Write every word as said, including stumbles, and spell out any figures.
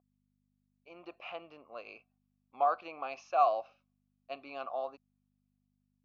independently marketing myself and being on all these